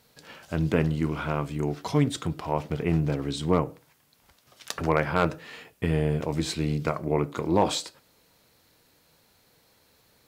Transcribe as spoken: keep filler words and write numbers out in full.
and then you'll have your coins compartment in there as well. And what I had, uh, obviously that wallet got lost.